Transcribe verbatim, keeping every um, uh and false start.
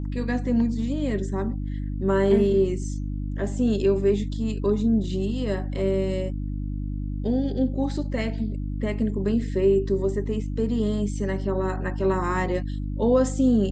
porque eu gastei muito dinheiro, sabe? Uhum. Mas, assim, eu vejo que hoje em dia é um, um curso técnico, técnico bem feito, você ter experiência naquela, naquela área, ou assim,